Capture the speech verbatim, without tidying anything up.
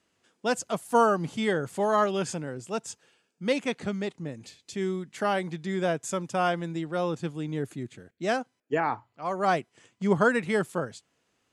Let's affirm here for our listeners. Let's make a commitment to trying to do that sometime in the relatively near future. Yeah? Yeah. All right. You heard it here first.